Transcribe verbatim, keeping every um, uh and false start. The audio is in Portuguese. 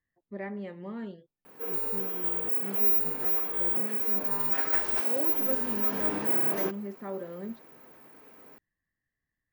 Para minha mãe, esse, no dia dos namorados das mães, tentar, ou tipo assim, mandar alguém pra ela ir no restaurante,